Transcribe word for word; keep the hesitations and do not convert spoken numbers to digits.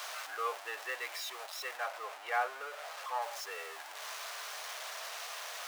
lors des élections sénatoriales françaises.